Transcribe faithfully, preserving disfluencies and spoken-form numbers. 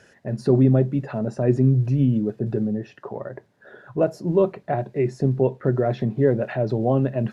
And so we might be tonicizing D with a diminished chord. Let's look at a simple progression here that has one and